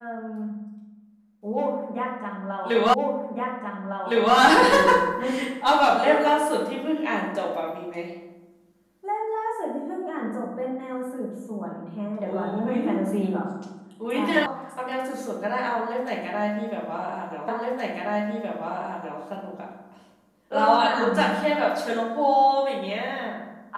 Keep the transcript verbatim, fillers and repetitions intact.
เอ่อโอ้ยากจังเราหรือว่าโอ้ยากจังเราหรือว่า เอาแบบเล่มล่าสุดที่เพิ่งอ่านจบแบบมีไหมเล่มล่าสุดที่เพิ่งอ่านจบเป็นแนวสืบสวนแฮะเดี๋ยวก่อนนี่เป็นแฟนตาซีเหรออุ้ยเดี๋ยวเอาแนวสืบสวนก็ได้เอาเล่มไหนก็ได้ที่แบบว่าอ่านแล้วเอาเล่มไหนก็ได้ที่แบบว่าอ่านแล้วสนุกอะเราอ่ะรู้จักแค่แบบเชอร์ล็อกโฮมส์อย่างเงี้ย